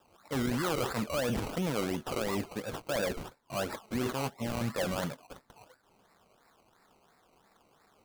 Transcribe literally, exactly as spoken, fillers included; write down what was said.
A reviewer from Edge similarly praised the aesthetics as beautiful and dynamic.